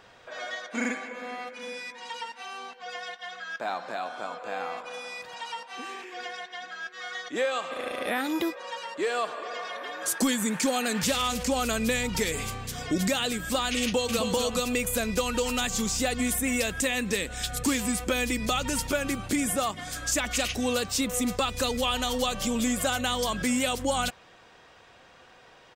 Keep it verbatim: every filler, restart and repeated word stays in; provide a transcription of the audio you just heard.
Pow, pow, pow, pow. Yeah. Randu. Yeah. Squeeze nkiwa na njaa, nkiwa na nenge. Ugali flani mboga mboga mix and dondo na shushia juisi ya tende. Squeezy spendi burger spendi pizza. Shacha kula chips mpaka wana wakiuliza na wambia bwana